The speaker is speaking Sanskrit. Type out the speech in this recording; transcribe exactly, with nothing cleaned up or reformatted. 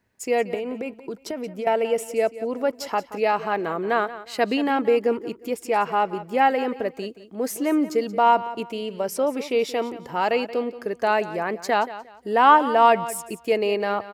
स्य डेन्बिग् उच्चविद्यालयस्य पूर्वछात्र्याः नाम्ना शबीना बेगम् इत्यस्याः विद्यालयं प्रति मुस्लिम् जिल्बाब् इति वसोविशेषं धारयितुं कृता याच्ञा ला लॉर्ड्स् इत्यनेन